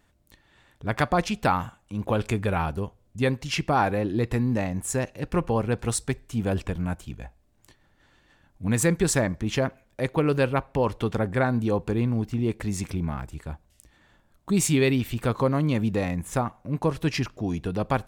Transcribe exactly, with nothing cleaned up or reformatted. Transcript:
La capacità, in qualche grado, di anticipare le tendenze e proporre prospettive alternative. Un esempio semplice è quello del rapporto tra grandi opere inutili e crisi climatica. Qui si verifica con ogni evidenza un cortocircuito da parte